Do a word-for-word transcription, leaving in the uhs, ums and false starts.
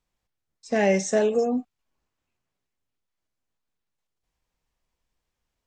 O sea, es algo,